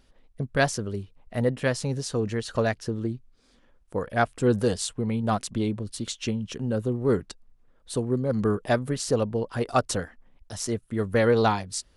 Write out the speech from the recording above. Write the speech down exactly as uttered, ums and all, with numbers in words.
impressively and addressing the soldiers collectively, "For after this we may not be able to exchange another word. So remember every syllable I utter, as if your very lives